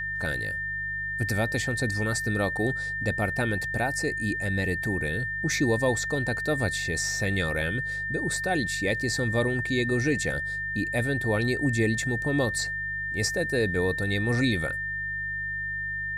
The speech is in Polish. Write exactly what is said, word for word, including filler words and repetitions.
W dwa tysiące dwunastym roku Departament Pracy i Emerytury usiłował skontaktować się z seniorem, by ustalić, jakie są warunki jego życia i ewentualnie udzielić mu pomocy. Niestety było to niemożliwe.